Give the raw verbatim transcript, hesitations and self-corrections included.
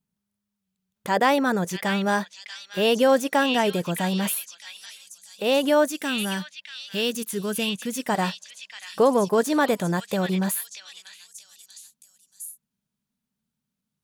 ただいまの時間は営業時間外でございます。営業時間は平日午前くじから午後ごじまでとなっております。